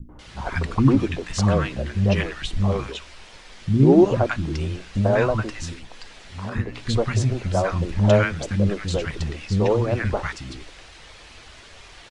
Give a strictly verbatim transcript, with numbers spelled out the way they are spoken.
had concluded this kind and generous proposal, Lord Aberdeen fell at his feet, and expressing himself in terms that demonstrated his joy and gratitude,